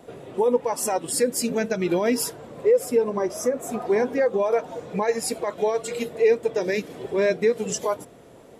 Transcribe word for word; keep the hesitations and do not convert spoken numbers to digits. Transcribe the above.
O ano passado, cento e cinquenta milhões, esse ano mais cento e cinquenta e agora mais esse pacote que entra também é, dentro dos quatro.